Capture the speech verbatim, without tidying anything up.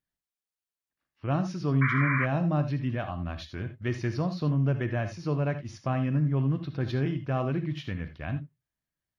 Fransız oyuncunun Real Madrid ile anlaştığı ve sezon sonunda bedelsiz olarak İspanya'nın yolunu tutacağı iddiaları güçlenirken,